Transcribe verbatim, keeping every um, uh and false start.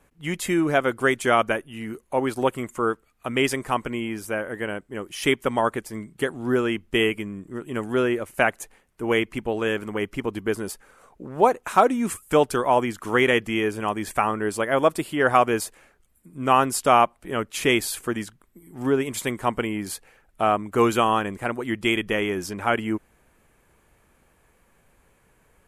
you two have a great job that you always looking for amazing companies that are going to, you know, shape the markets and get really big and, you know, really affect the way people live and the way people do business. What, how do you filter all these great ideas and all these founders? Like, I'd love to hear how this nonstop, you know, chase for these really interesting companies um, goes on, and kind of what your day to day is, and how do you